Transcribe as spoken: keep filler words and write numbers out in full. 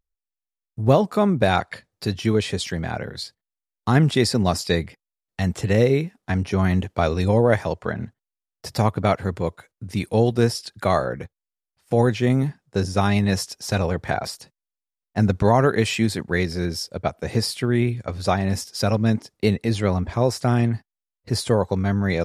Welcome back to Jewish History Matters. I'm Jason Lustig, and today I'm joined by Leora Helprin to talk about her book, The Oldest Guard, Forging the Zionist Settler Past, and the broader issues it raises about the history of Zionist settlement in Israel and Palestine, historical memory